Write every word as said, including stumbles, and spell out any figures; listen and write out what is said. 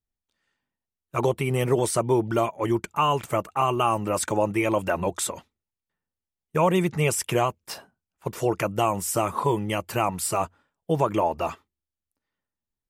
Jag har gått in i en rosa bubbla och gjort allt för att alla andra ska vara en del av den också. Jag har rivit ner skratt, fått folk att dansa, sjunga, tramsa och vara glada.